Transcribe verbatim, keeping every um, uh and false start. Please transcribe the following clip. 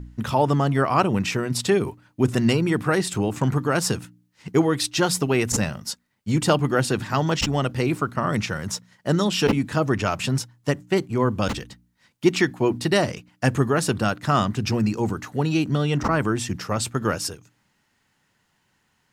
And call them on your auto insurance too with the Name Your Price tool from Progressive. It works just the way it sounds. You tell Progressive how much you want to pay for car insurance, and they'll show you coverage options that fit your budget. Get your quote today at Progressive dot com to join the over twenty-eight million drivers who trust Progressive.